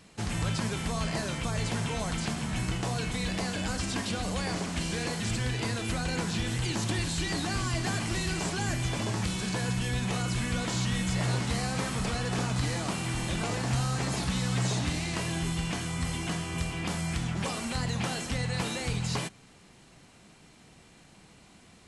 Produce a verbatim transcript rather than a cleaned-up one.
Run to the front and the fight is reborn. For the beat and the unstructured where the lady stood in the front of the East Street, she lied, that little slut. The dead news was full of shit, and I'm getting him a credit card, yeah. And all in all is filled with shit. One night it was getting late.